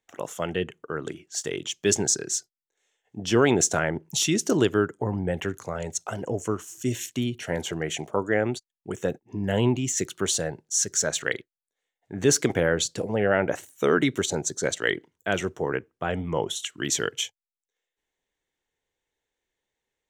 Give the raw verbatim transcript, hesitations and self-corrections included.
capital-funded early-stage businesses. During this time, she has delivered or mentored clients on over fifty transformation programs with a ninety-six percent success rate. This compares to only around a thirty percent success rate as reported by most research.